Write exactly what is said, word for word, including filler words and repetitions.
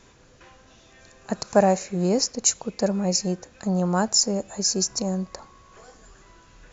отправь весточку тормозит анимация ассистента